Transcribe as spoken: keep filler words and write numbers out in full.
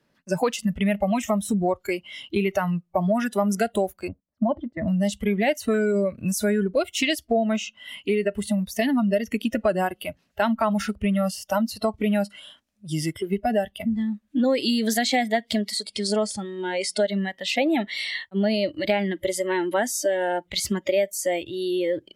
захочет, например, помочь вам с уборкой или там поможет вам с готовкой. Смотрите, он, значит, проявляет свою, свою любовь через помощь. Или, допустим, он постоянно вам дарит какие-то подарки. Там камушек принес, там цветок принес. Язык любви — подарки. Да. Ну и возвращаясь, да, к каким-то все-таки взрослым историям и отношениям, мы реально призываем вас присмотреться и